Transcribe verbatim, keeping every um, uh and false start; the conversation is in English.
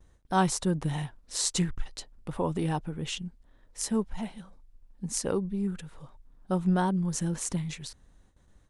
I stood there, stupid, before the apparition, so pale and so beautiful, of Mademoiselle Stangerson.